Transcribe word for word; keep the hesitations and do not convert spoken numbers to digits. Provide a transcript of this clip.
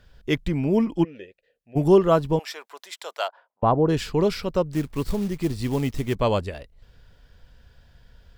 একটি মূল উল্লেখ মুঘল রাজবংশের প্রতিষ্ঠাতা বাবরের ষোড়শ শতাব্দীর প্রথম দিকের জীবনী থেকে পাওয়া যায়।